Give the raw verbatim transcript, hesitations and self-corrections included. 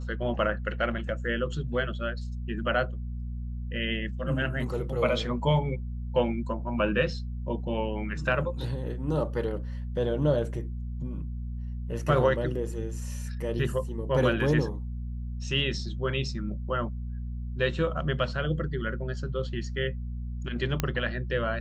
café como para despertarme. El café del Oxxo es bueno, ¿sabes? Y es barato. Eh, por lo menos Mm, en Nunca lo he probado. comparación con, con, con Juan Valdés o con Starbucks. Eh, no, pero, pero no, es que, mm, es que Pues, Juan güey, que- Valdez es sí, Ju- carísimo, Juan pero es Valdés sí es, bueno. sí, es, es buenísimo. Bueno, de hecho, a- me pasa algo particular con esas dos y es que no entiendo por qué la gente va